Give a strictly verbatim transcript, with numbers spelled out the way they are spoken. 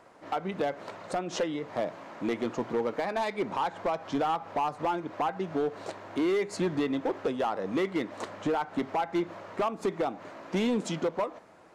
अभी तक संशय है। लेकिन सूत्रों का कहना है कि भाजपा चिराग पासवान की पार्टी को एक सीट देने को तैयार है, लेकिन चिराग की पार्टी कम से कम तीन सीटों पर